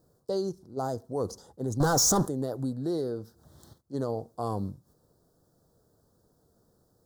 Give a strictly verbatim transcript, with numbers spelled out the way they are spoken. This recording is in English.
faith life works. And it's not something that we live, you know, um,